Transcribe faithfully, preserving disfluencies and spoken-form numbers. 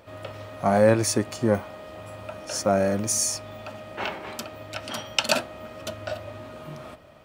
a hélice aqui, ó, essa hélice.